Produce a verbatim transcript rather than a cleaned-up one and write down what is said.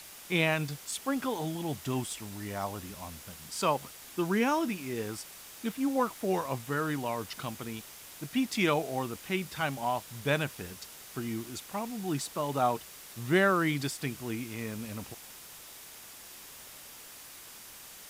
and sprinkle a little dose of reality on things. So the reality is, if you work for a very large company, the P T O or the paid time off benefit for you is probably spelled out very distinctly in an employee.